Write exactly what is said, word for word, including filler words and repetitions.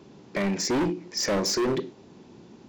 Pansy, Selsun,